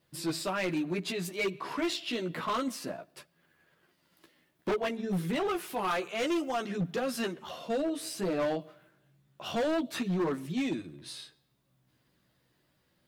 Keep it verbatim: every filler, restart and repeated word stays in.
society, which is a Christian concept. But when you vilify anyone who doesn't wholesale hold to your views,